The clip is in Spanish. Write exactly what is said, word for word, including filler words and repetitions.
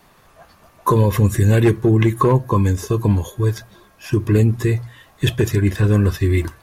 Como funcionario público comenzó como juez suplente especializado en lo civil.